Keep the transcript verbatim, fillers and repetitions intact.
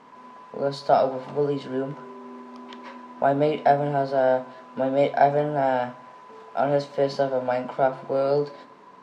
We're gonna start with Willie's room. My mate Evan has a my mate Evan uh, on his first ever Minecraft world.